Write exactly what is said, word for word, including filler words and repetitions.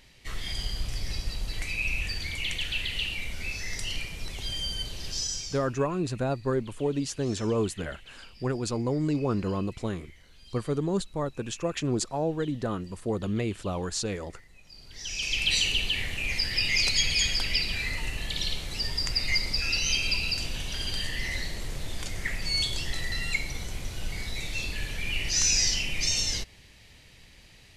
There are drawings of Avebury before these things arose there, when it was a lonely wonder on the plain. But for the most part, the destruction was already done before the Mayflower sailed.